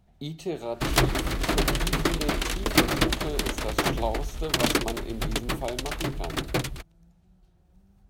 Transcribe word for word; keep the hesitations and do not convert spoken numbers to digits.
Iterativ vertiefende Tiefensuche ist das Schlauste, was man in diesem Fall machen kann.